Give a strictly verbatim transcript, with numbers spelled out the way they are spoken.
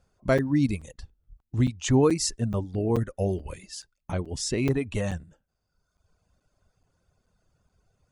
by reading it. Rejoice in the Lord always. I will say it again.